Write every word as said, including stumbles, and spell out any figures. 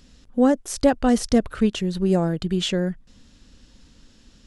What step-by-step creatures we are, to be sure.